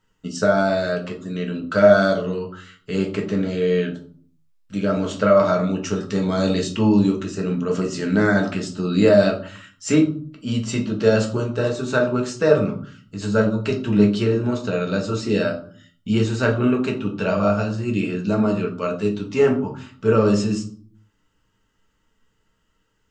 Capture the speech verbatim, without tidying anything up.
que tener un carro, eh, que tener, digamos, trabajar mucho el tema del estudio, que ser un profesional, que estudiar, ¿sí? Y si tú te das cuenta, eso es algo externo, eso es algo que tú le quieres mostrar a la sociedad. Y eso es algo en lo que tú trabajas y diriges la mayor parte de tu tiempo, pero a veces